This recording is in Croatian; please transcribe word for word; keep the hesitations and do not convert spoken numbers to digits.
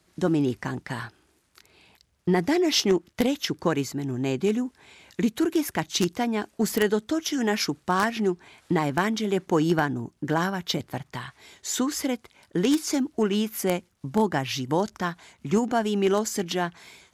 Dominikanka. Na današnju treću korizmenu nedjelju liturgijska čitanja usredotočuju našu pažnju na Evanđelje po Ivanu, glava četvrta, susret licem u lice Boga života, ljubavi i milosrđa